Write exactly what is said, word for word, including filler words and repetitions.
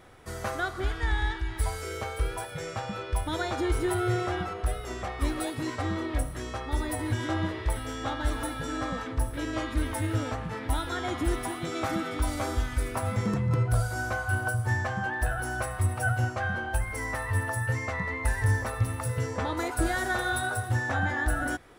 Novina, Mama Juju, Mimi Juju, Mama Juju, Mama Juju, Mimi Juju, Mama Le Juju, Mimi Juju. Mama Tiara, Mama Andri.